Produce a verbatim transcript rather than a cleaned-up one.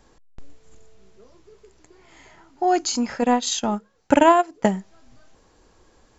очень хорошо правда